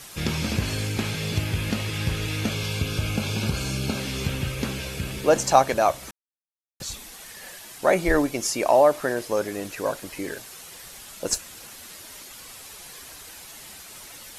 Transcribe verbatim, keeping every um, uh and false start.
Let's talk about printers. Right here we can see all our printers loaded into our computer. Let's